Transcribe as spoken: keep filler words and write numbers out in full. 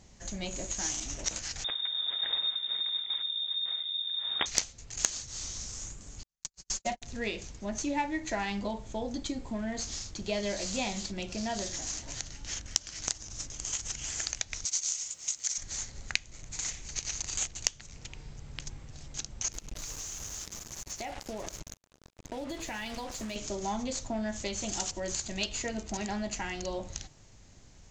to make a triangle. Step three. Once you have your triangle, fold the two corners together again to make another triangle. Step four. Fold the triangle to make the longest corner facing upwards to make sure the point on the triangle